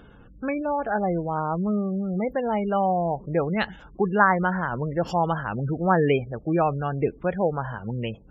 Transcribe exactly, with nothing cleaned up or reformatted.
ไม่รอดอะไรวะมึงไม่เป็นไรหรอกเดี๋ยวเนี่ยกูไลน์มาหามึงจะคอลมาหามึงทุกวันเลยเดี๋ยวกูยอมนอนดึกเพื่อโทรมาหามึงเนี่ย